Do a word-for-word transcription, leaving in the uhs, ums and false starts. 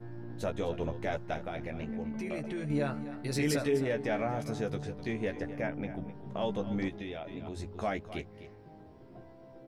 sä oot joutunut käyttämään kaiken niin kuin, tili tyhjä ja tili sä... tyhjät ja rahastosijoitukset tyhjät ja kä, niin kuin, autot myyty ja niin kuin, kaikki.